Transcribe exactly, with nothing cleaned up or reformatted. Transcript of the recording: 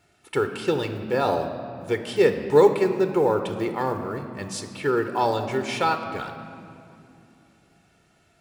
After killing Bell, the kid broke in the door to the armory and secured Ollinger's shotgun.